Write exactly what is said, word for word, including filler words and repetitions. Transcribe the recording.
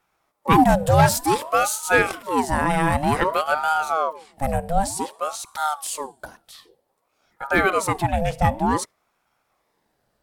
Wenn du durstig bist, sagt Jesaja, nimm Nasen. Wenn du durstig bist, geh zu Gott. Ich denke, das ist natürlich nicht ein Durst.